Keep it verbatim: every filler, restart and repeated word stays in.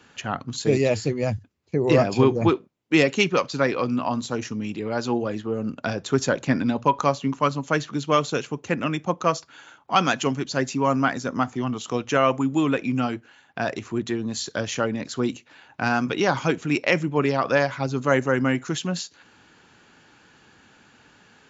chat and see. Yeah, yeah, see, yeah. Yeah, we'll, we'll, yeah, keep it up to date on, on social media. As always, we're on uh, Twitter at Kent and L Podcast. You can find us on Facebook as well. Search for Kent Only Podcast. I'm at John Phipps eighty-one. Matt is at Matthew underscore Gerald. We will let you know uh, if we're doing a, a show next week. Um, but yeah, hopefully everybody out there has a very, very Merry Christmas.